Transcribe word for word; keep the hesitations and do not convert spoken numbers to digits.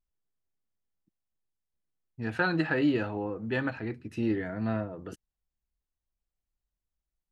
هي فعلا دي حقيقة، هو بيعمل حاجات كتير يعني. أنا بس